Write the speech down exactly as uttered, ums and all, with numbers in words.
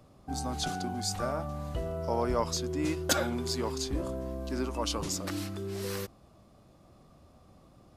Bizdan çıxdı üstə, hava yaxşıdır, yolumuz yaxşıyıq, gedirik aşağı sayı.